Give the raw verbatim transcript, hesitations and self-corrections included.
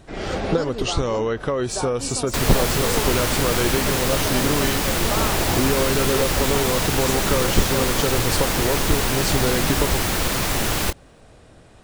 Nema tu šta, ovaj, kao i sa, sa svetskim prvacima, sa Poljacima, da, da igramo našu igru i, i ovaj, da, da, da ponovimo tu borbu kao i što smo večeras za svaku loptu. Mislim da je ekipa